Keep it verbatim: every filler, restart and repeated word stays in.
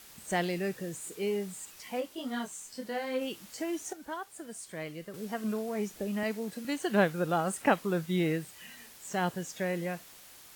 Sally Lucas is taking us today to some parts of Australia that we haven't always been able to visit over the last couple of years. South Australia,